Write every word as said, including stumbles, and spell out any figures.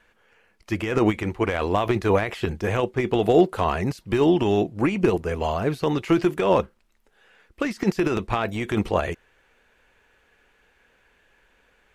Together we can put our love into action to help people of all kinds build or rebuild their lives on the truth of God. Please consider the part you can play